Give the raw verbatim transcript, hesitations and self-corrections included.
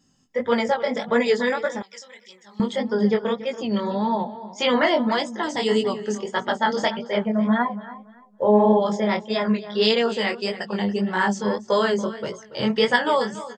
te pones a pensar, bueno, yo soy una persona que sobrepiensa mucho, entonces yo creo que si no, si no me demuestra, o sea, yo digo, pues, ¿qué está pasando? O sea, ¿qué estoy haciendo mal? ¿O será que ya no me quiere? ¿O será que ya está con alguien más? O todo eso, pues, empiezan los